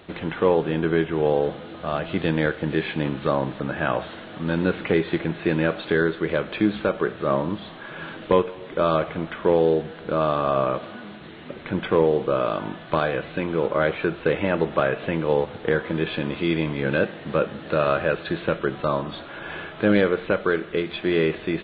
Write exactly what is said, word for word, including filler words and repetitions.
control the individual uh, heat and air conditioning zones in the house. And in this case, you can see in the upstairs we have two separate zones, both uh, controlled uh, controlled um, by a single, or I should say handled by a single air conditioning heating unit, but uh, has two separate zones. Then we have a separate H V A C